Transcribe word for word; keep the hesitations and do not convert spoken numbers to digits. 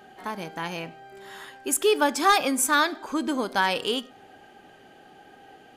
रहता है। इसकी वजह इंसान खुद होता है। एक